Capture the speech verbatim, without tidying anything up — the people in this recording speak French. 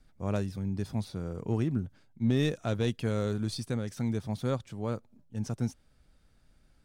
Voilà, ils ont une défense euh, horrible, mais avec euh, le système avec cinq défenseurs, tu vois, il y a une certaine